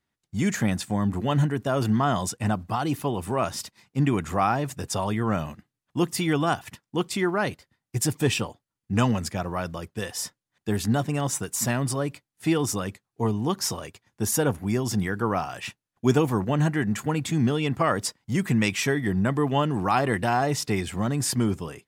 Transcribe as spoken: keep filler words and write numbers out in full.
You transformed one hundred thousand miles and a body full of rust into a drive that's all your own. Look to your left. Look to your right. It's official. No one's got a ride like this. There's nothing else that sounds like, feels like, or looks like the set of wheels in your garage. With over one hundred twenty-two million parts, you can make sure your number one ride or die stays running smoothly.